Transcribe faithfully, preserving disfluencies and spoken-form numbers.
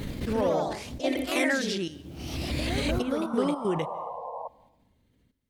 role in energy, in mood.